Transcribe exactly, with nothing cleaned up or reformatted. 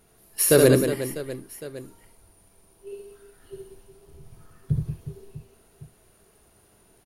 seven, seven, seven, seven.